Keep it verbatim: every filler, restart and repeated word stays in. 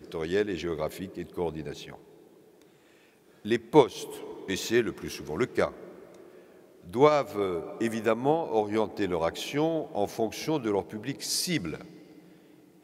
sectorielle et géographique et de coordination. Les postes, et c'est le plus souvent le cas, doivent évidemment orienter leur action en fonction de leur public cible.